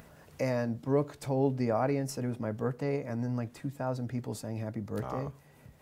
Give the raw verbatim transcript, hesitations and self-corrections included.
And Brooke told the audience that it was my birthday, and then like two thousand people sang happy birthday. Oh.